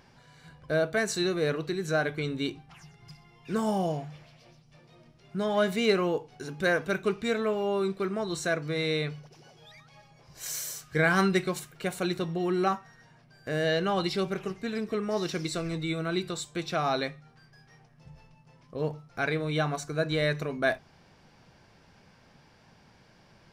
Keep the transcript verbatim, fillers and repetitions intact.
Uh, penso di dover utilizzare quindi... No! No, è vero! Per, per colpirlo in quel modo serve... Grande che, ho, che ha fallito bolla. Eh, no, dicevo, per colpirlo in quel modo c'è bisogno di un alito speciale. Oh, arriva un Yamask da dietro, beh.